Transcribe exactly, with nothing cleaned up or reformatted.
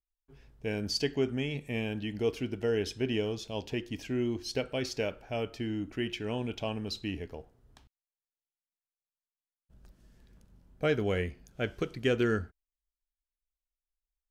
then stick with me and you can go through the various videos. I'll take you through step by step how to create your own autonomous vehicle. By the way, I've put together